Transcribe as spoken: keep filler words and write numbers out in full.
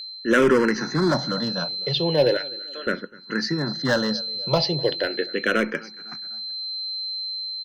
La urbanización La Florida es una de las zonas residenciales más importantes de Caracas.